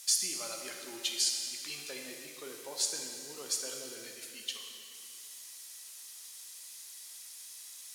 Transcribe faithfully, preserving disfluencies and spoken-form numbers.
Stiva la Via Crucis, dipinta in edicole poste nel muro esterno dell'edificio.